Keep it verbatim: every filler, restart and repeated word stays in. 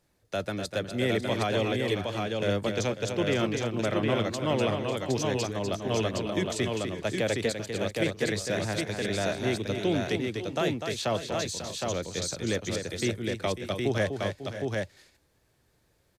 tai tämmöistä mielipahaa jollekin, voitte soittaa studioon numero nolla kaksi nolla kuusi yhdeksän nolla nolla nolla yksi tai käydä keskustelua Twitterissä ja hashtagillä liikuntatunti tai shoutboxissa osoitteessa yle piste fi kautta puhe.